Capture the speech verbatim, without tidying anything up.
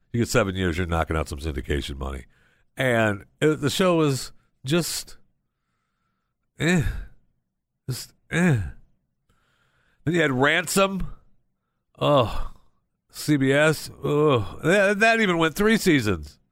You get seven years, you're knocking out some syndication money. And it, the show was just, eh, just, eh. Then you had Ransom. Oh, C B S. Oh, that, that even went three seasons.